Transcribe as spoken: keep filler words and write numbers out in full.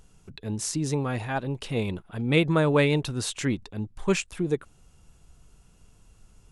and seizing my hat and cane, I made my way into the street and pushed through the